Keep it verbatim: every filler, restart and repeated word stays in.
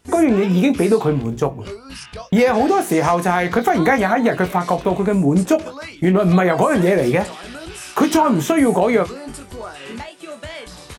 嗰樣嘢已經俾到佢滿足。而係好多時候就係佢忽然間有一日佢發覺到佢嘅滿足原來唔係由嗰樣嘢嚟嘅，佢再唔需要嗰樣。